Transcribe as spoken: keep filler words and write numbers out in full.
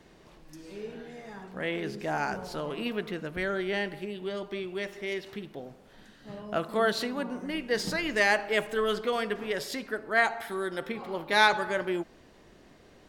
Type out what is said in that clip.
Amen. Praise God. So even to the very end, he will be with his people. Of course, he wouldn't need to say that if there was going to be a secret rapture and the people of God were going to be